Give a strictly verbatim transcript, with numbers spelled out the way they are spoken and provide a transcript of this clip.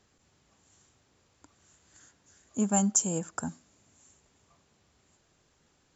ивантеевка